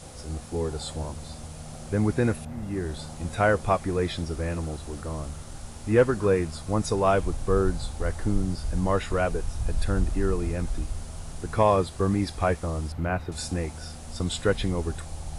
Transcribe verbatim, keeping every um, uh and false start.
in the Florida swamps. Then within a few years, entire populations of animals were gone. The Everglades, once alive with birds, raccoons, and marsh rabbits, had turned eerily empty. The cause, Burmese pythons, massive snakes, some stretching over